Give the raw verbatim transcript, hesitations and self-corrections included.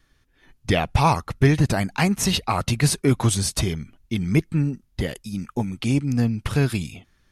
Der Park bildet ein einzigartiges Ökosystem inmitten der ihn umgebenden Prärie.